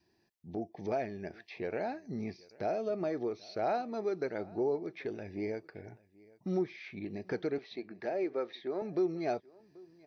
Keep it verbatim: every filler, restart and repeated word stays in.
Буквально вчера не стало моего самого дорогого человека, мужчины, который всегда и во всем был мне